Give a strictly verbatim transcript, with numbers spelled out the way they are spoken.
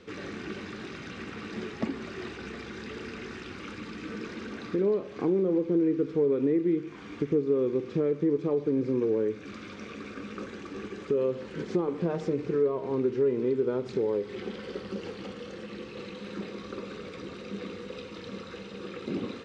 You know what? I'm gonna look underneath the toilet, maybe because uh, the paper towel thing is in the way. The, it's not passing through out on the drain. Maybe that's why.